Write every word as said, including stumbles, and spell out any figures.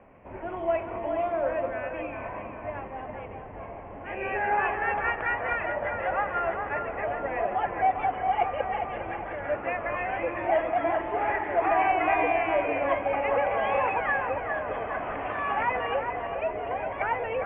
Little like blur at the feet. Yeah, well, maybe. Run, run, run, run, run, run! Uh-oh, I think that was Riley. Was that Riley? Riley!